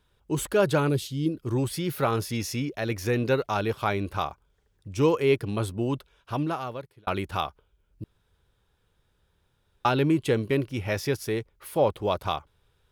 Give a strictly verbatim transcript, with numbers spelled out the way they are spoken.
اس کا جانشین روسی فرانسیسی الیگزینڈر آلے خائن تھا، جو ایک مضبوط حملہ آور کھلاڑی تھا، عالمی چیمپئن کی حیثیت سے فوت ہوا تھا۔